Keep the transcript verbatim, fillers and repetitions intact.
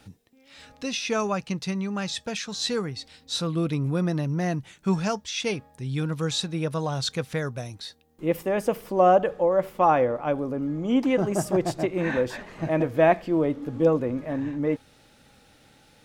This show, I continue my special series saluting women and men who helped shape the University of Alaska Fairbanks. If there's a flood or a fire, I will immediately switch to English and evacuate the building and make